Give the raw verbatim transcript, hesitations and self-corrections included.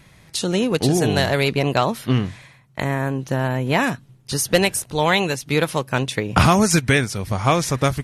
actually, which Ooh. is in the Arabian Gulf. Mm. And uh, yeah, just been exploring this beautiful country. How has it been so far? How is South Africa